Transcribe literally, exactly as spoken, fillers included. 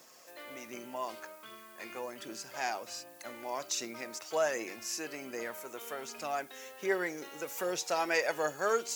meeting Monk and going to his house and watching him play and sitting there for the first time, hearing the first time I ever heard